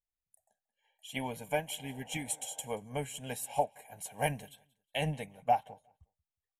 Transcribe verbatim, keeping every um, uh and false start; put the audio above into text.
She was eventually reduced to a motionless hulk and surrendered, ending the battle.